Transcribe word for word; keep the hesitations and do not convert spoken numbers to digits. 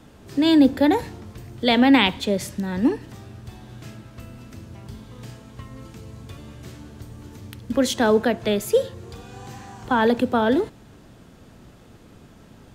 నేను ఇక్కడ lemon add చేస్తున్నాను. ఇప్పుడు స్టవ్ కట్టేసి పాలకి పాలు